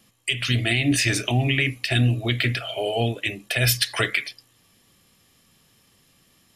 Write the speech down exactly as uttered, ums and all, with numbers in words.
It remains his only ten-wicket haul in Test cricket.